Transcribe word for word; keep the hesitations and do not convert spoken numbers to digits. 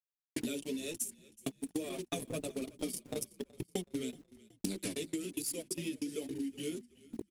la jeunesse va pouvoir avoir d'abord la conscience de l'humain et que de sortir de leur milieu